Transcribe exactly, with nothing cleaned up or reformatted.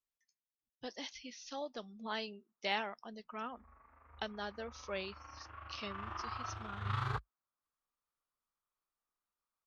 But as he saw them lying there on the ground, another phrase came to his mind.